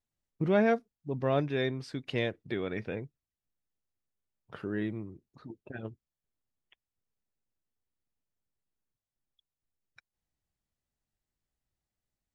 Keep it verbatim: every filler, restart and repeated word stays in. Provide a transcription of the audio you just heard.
Who do I have? LeBron James, who can't do anything. Kareem, who can.